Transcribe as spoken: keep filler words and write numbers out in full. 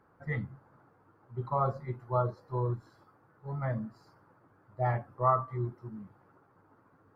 thing, because it was those omens that brought you to me.